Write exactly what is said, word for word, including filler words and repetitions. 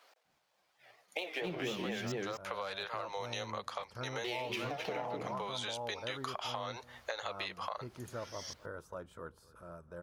Engineers provided harmonium accompaniment to composers Bindu Khan and Habib Khan. Take yourself up a pair of slide shorts uh, there.